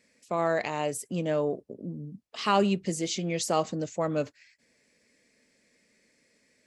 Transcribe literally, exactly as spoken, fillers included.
far as, you know, how you position yourself in the form of